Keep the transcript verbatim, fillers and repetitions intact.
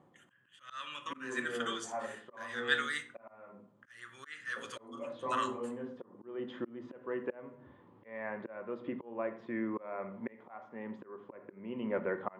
فهم طبعا عايزين الفلوس. هيعملوا ايه؟ هيبقوا ايه؟ هيبقوا تجار. Really truly separate them, and uh, those people like to um, make class names that reflect the meaning of their content.